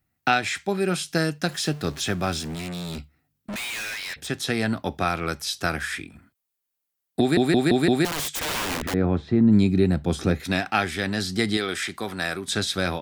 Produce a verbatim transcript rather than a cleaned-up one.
Až povyroste, tak se to třeba změní. Mia je přece jen o pár let starší. Uvědomil, že jeho syn nikdy neposlechne a že nezdědil šikovné ruce svého